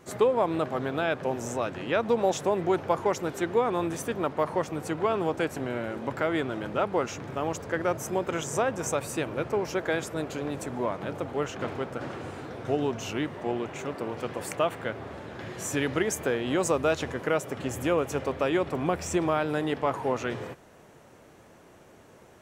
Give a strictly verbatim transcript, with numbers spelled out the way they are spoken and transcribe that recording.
Что вам напоминает он сзади? Я думал, что он будет похож на Тигуан. Он действительно похож на Тигуан вот этими боковинами, да, больше. Потому что, когда ты смотришь сзади совсем, это уже, конечно, не Тигуан. Это больше какой-то полуджип, полу-что-то. Вот эта вставка серебристая. Ее задача как раз-таки сделать эту Тойоту максимально не похожей